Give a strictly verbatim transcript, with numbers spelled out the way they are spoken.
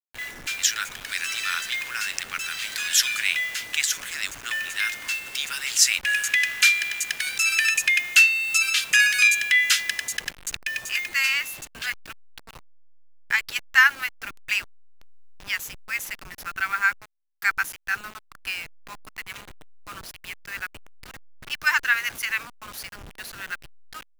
Es una cooperativa avícola del departamento de Sucre que surge de una unidad productiva del SENA. Este es nuestro, aquí está nuestro empleo. Y así pues se comenzó a trabajar capacitándonos porque poco tenemos conocimiento de la apicultura. Y pues a través del SENA hemos conocido mucho sobre la apicultura.